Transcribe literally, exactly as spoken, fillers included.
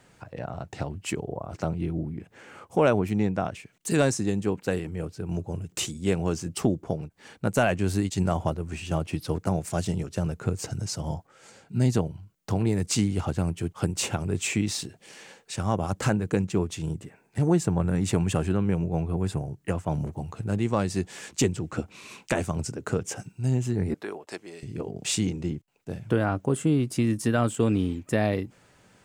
啊、调酒啊，当业务员。后来回去念大学，这段时间就再也没有这个木工的体验或者是触碰。那再来就是一进到华德福学校去之后，当我发现有这样的课程的时候，那种童年的记忆好像就很强的驱使，想要把它探得更究竟一点。为什么呢？以前我们小学都没有木工课，为什么要放木工课？那地方也是建筑课，盖房子的课程，那件事情也对我特别有吸引力。对对啊，过去其实知道说你在